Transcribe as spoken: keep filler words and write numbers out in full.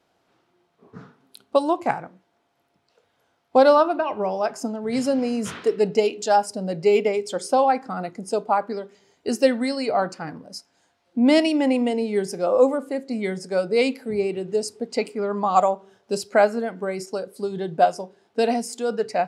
But look at them. What I love about Rolex, and the reason these, the, the Datejust and the day dates are so iconic and so popular, is they really are timeless. Many, many, many years ago, over fifty years ago, they created this particular model, this President bracelet fluted bezel, that has stood the test